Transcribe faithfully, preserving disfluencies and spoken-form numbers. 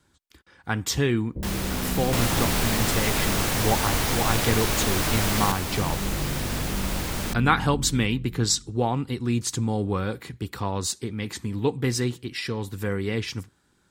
and two, form of documentation of what I, what I get up to in my job. And that helps me because, one, it leads to more work because it makes me look busy, it shows the variation of